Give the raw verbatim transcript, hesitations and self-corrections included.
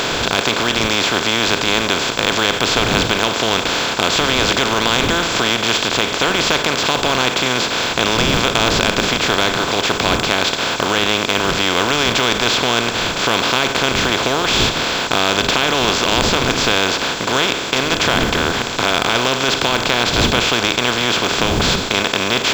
I think reading these reviews at the end of every episode has been helpful in uh, serving as a good reminder for you just to take thirty seconds, hop on iTunes, and leave us at the Future of Agriculture podcast a rating and review. I really enjoyed this one from High Country Horse. Uh, the title is awesome. It says, Great in the Tractor. Uh, I love this podcast, especially the interviews with folks in a niche